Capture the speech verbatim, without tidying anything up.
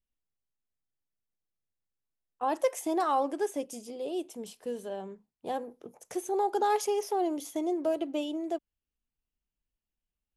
Artık seni algıda seçiciliğe itmiş kızım. Ya kız sana o kadar şey söylemiş. Senin böyle beyninde